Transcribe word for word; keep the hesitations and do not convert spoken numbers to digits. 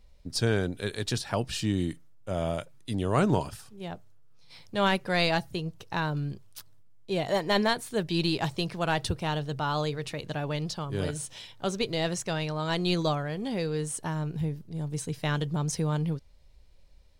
in turn, it, it just helps you uh, in your own life. Yeah. No, I agree. I think, um, yeah, and, and that's the beauty. I think what I took out of the Bali retreat that I went on yeah. was I was a bit nervous going along. I knew Lauren, who was um, who obviously founded Mums Who Won, who was